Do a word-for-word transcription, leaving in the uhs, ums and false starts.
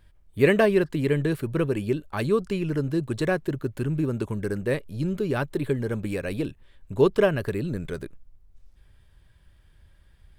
இரண்டாயிரத்து இரண்டு ஃபிப்ரவரியில் அயோத்தியிலிருந்து குஜராத்திற்கு திரும்பி வந்து கொண்டிருந்த இந்து யாத்திரிகள் நிரம்பிய ரயில் கோத்ரா நகரில் நின்றது.